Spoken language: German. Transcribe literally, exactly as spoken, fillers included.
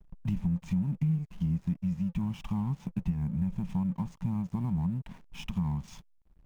Die Funktion erhielt Jesse Isidor Strauss, der Neffe von Oskar Solomon Strauss.